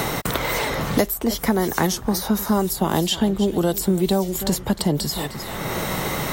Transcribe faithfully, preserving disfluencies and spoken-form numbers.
Letztlich kann ein Einspruchsverfahren zur Einschränkung oder zum Widerruf des Patentes führen.